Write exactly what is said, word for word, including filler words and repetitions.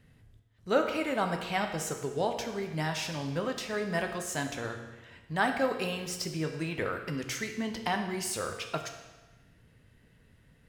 Located on the campus of the Walter Reed National Military Medical Center, NICoE aims to be a leader in the treatment and research of